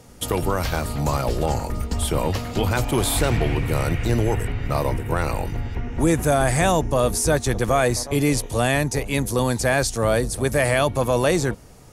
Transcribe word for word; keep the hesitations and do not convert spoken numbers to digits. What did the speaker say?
Just over a half mile long, so we'll have to assemble the gun in orbit, not on the ground. With the help of such a device, it is planned to influence asteroids with the help of a laser.